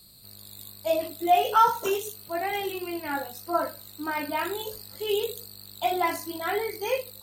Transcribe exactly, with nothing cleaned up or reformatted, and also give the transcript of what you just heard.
En playoffs fueron eliminados por Miami Heat en las finales de